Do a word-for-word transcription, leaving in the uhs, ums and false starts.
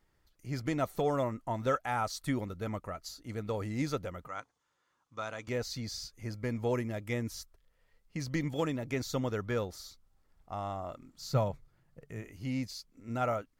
he's been a thorn on, on their ass, too, on the Democrats, even though he is a Democrat. But I guess he's he's been voting against he's been voting against some of their bills. Um, so uh, he's not a